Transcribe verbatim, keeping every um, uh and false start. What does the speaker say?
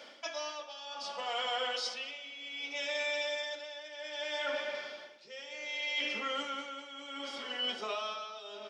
Came through, through the